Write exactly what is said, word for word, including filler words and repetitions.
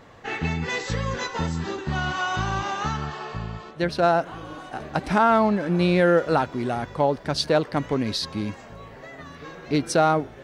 There's a, a town near L'Aquila called Castel Camponeschi. It's a